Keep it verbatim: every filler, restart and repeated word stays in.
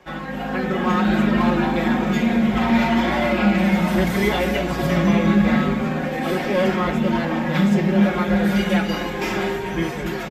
under माल इस्तेमाल नहीं है, फैक्ट्री आइटम इस्तेमाल नहीं है, अल्कोहल माल इस्तेमाल नहीं है, सिगरेट माल का क्या